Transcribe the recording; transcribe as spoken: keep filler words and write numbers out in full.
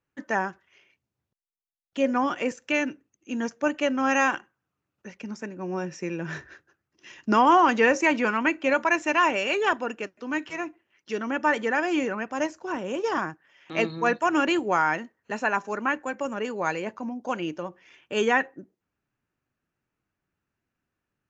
Que no, es que y no es porque no era es que no sé ni cómo decirlo. No, yo decía: "Yo no me quiero parecer a ella, porque tú me quieres". Yo no me pare yo la veía y yo no me parezco a ella. El Ujú. cuerpo no era igual, la o sea, la forma del cuerpo no era igual, ella es como un conito. Ella